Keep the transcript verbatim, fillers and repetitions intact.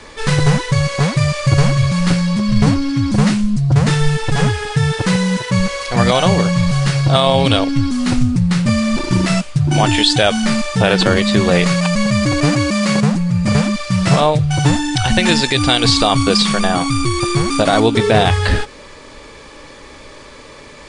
And we're going over. Oh no. Watch your step. That is already too late. Well, I think this is a good time to stop this for now. But I will be back.